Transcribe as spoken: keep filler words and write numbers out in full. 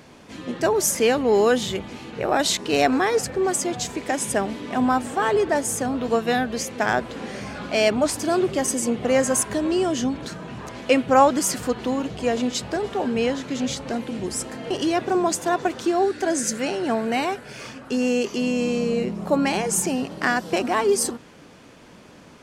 Então o selo hoje, eu acho que é mais que uma certificação, é uma validação do governo do estado, é, mostrando que essas empresas caminham junto, em prol desse futuro que a gente tanto almeja, que a gente tanto busca. E é para mostrar para que outras venham, né, e, e comecem a pegar isso.